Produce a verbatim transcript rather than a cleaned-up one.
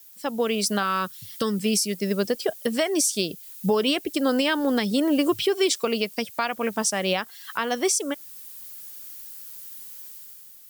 θα μπορείς να τον δεις ή οτιδήποτε τέτοιο. Δεν ισχύει. Μπορεί η επικοινωνία μου να γίνει λίγο πιο δύσκολη γιατί θα έχει πάρα πολύ φασαρία, αλλά δεν σημαίνει